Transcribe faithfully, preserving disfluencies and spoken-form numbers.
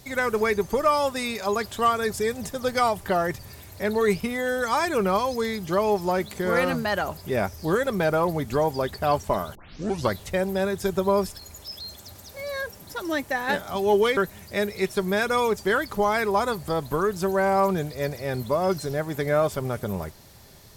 figured out a way to put all the electronics into the golf cart, and we're here, I don't know, we drove like... Uh, we're in a meadow. Yeah, we're in a meadow, and we drove like how far? It was like ten minutes at the most? Yeah, something like that. Yeah, well, wait, and it's a meadow, it's very quiet, a lot of uh, birds around, and, and, and bugs and everything else. I'm not going to like